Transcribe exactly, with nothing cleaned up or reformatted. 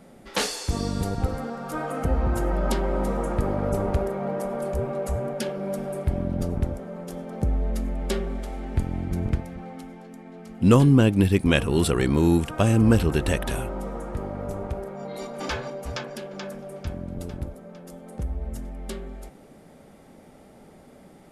Non-magnetic metals are removed by a metal detector.